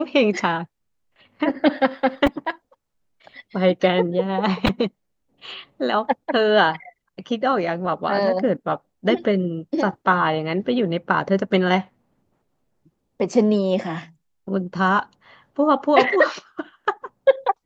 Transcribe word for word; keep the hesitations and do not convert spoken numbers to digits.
เพลงช้าไปกันย่าแล้วเธออ่ะคิดออกอย่างแบบว่าถ้าเกิดเออแบบได้เป็นสัตว์ป่าอย่างนั้นไปอยู่ในป่าเธอจะเป็นอะไรเป็นชะนีค่ะ มุนทะพวกพวกพวก